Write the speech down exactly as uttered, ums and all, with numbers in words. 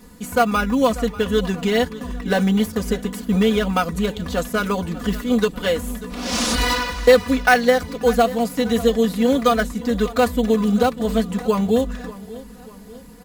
Issa Malou, en cette période de guerre, la ministre s'est exprimée hier mardi à Kinshasa lors du briefing de presse. Et puis alerte aux avancées des érosions dans la cité de Kasongolunda, province du Kwango.